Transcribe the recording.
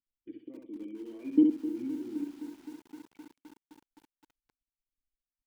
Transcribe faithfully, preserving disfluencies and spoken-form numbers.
estratto dal loro album numero uno.